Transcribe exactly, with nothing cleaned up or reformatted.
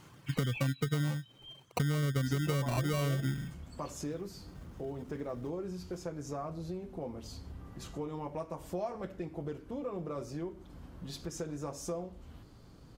Interessante como, como vendendo a parceiros ou integradores especializados em e-commerce. Escolham uma plataforma que tem cobertura no Brasil de especialização